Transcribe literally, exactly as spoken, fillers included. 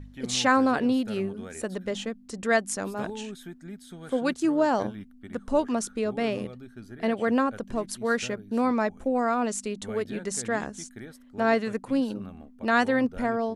"It shall not need you," said the bishop, "to dread so much. For wit you well, the Pope must be obeyed, and it were not the Pope's worship, nor my poor honesty to wit you distressed, neither the Queen, neither in peril,